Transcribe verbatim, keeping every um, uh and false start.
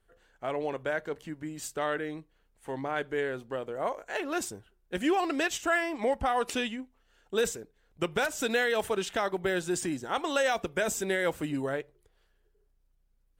I don't want a backup Q B starting for my Bears, brother. Oh, hey, listen. If you on the Mitch train, more power to you. Listen, the best scenario for the Chicago Bears this season. I'm going to lay out the best scenario for you, right?